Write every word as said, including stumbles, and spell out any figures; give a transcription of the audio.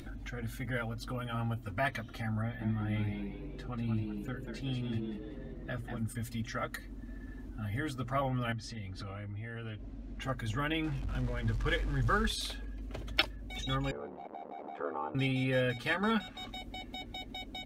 Try to figure out what's going on with the backup camera in my twenty thirteen F one fifty truck. Uh, here's the problem that I'm seeing. So I'm here, the truck is running. I'm going to put it in reverse, which normally would turn on the uh, camera.